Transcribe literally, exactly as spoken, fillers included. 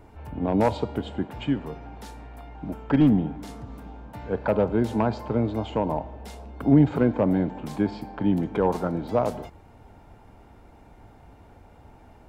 Na nossa perspectiva, o crime é cada vez mais transnacional. O enfrentamento desse crime que é organizado